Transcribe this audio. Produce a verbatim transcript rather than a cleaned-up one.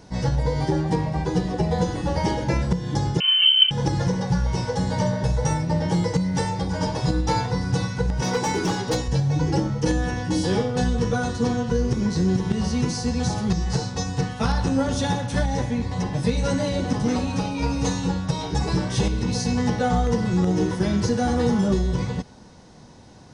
Surrounded by tall buildings in the busy city streets, fighting rush hour traffic and feeling incomplete, chasing the dark among friends that I don't know.